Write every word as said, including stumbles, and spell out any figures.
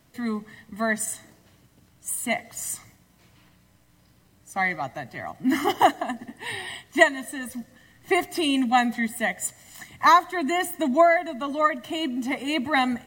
through verse six. Sorry about that, Daryl. Genesis fifteen, one through six. After this, the word of the Lord came to Abram